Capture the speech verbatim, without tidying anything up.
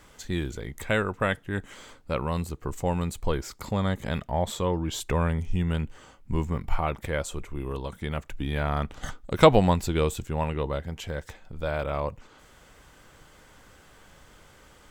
He is a chiropractor that runs the Performance Place Clinic and also Restoring Human Movement podcast, which we were lucky enough to be on a couple months ago. So if you want to go back and check that out.